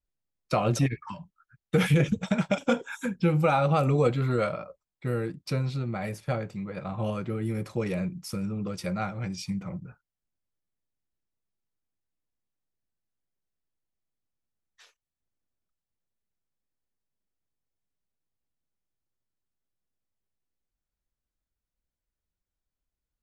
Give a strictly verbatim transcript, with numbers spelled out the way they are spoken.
找了借口。对，就不然的话，如果就是就是真是买一次票也挺贵的，然后就因为拖延损失这么多钱，那还会很心疼的。